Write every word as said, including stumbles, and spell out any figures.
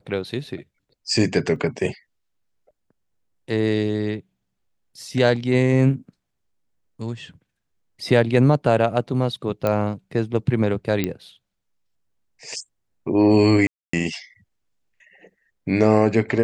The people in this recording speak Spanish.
Creo, sí, sí. Sí, te toca a ti. Eh, si alguien, uy, si alguien matara a tu mascota, ¿qué es lo primero que harías? Uy, no, yo creo